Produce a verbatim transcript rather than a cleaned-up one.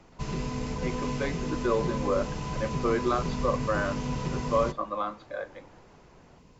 He completed the building work and employed Lancelot Brown to advise on the landscaping.